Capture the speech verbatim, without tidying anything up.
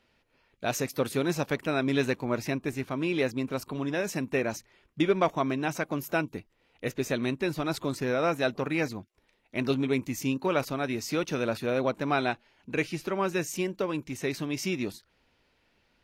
Las extorsiones afectan a miles de comerciantes y familias, mientras comunidades enteras viven bajo amenaza constante, especialmente en zonas consideradas de alto riesgo. En dos mil veinticinco, la zona dieciocho de la ciudad de Guatemala registró más de ciento veintiséis homicidios.